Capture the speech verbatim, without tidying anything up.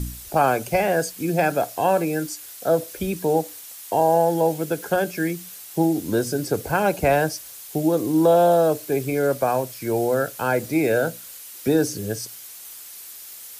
podcast, you have an audience of people all over the country who listen to podcasts, who would love to hear about your idea, business,